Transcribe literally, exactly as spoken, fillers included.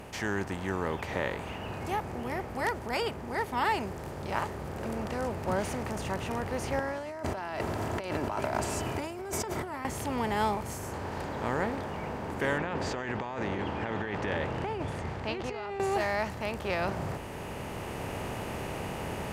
Sure that you're okay. Yep, we're, we're great. We're fine. Yeah? I mean, there were some construction workers here earlier, but they didn't bother us. They must have harassed someone else. All right. Fair enough. Sorry to bother you. Have a great day. Thanks. Thank you, you officer. Thank you.